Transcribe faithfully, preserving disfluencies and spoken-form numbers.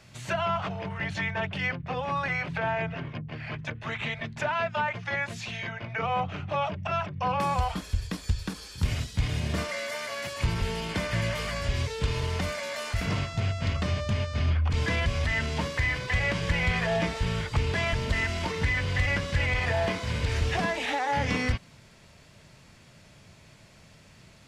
So reason I keep believing to break into time like this, you know. Oh, oh, oh. Hey, hey.